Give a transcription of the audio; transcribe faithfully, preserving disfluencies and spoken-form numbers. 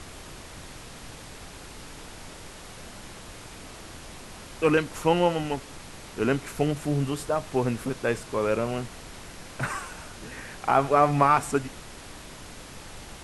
Eu lembro que foi uma, uma, eu lembro que foi um furdunço da porra na frente da escola. Era uma... a, a massa de